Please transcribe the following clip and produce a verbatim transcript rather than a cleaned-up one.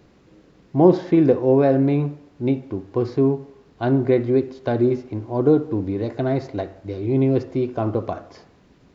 most feel the overwhelming need to pursue undergraduate studies in order to be recognised like their university counterparts